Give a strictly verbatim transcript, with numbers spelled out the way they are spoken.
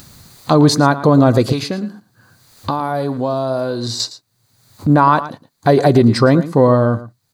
I was not going on vacation. I was not, I, I didn't drink for